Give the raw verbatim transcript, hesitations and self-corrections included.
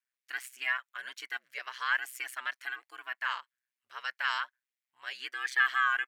पुत्रस्य अनुचितव्यवहारस्य समर्थनं कुर्वता भवता मयि दोषाः आरोपिताः।